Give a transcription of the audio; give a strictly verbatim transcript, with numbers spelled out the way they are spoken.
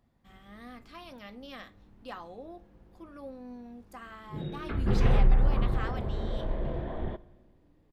อ่าถ้าอย่างนั้นเนี่ยเดี๋ยวคุณลุงจะได้วิวแชร์มาด้วยนะคะวันนี้